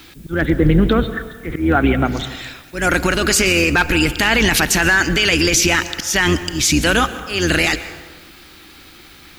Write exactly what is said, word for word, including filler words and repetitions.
Dura siete minutos, que se lleva bien, vamos. Bueno, recuerdo que se va a proyectar en la fachada de la iglesia San Isidoro el Real.